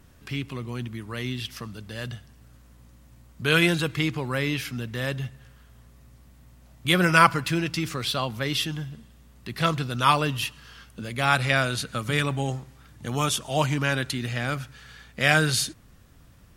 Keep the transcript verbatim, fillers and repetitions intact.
people are going to be raised from the dead. Billions of people raised from the dead, given an opportunity for salvation, to come to the knowledge that God has available and wants all humanity to have. As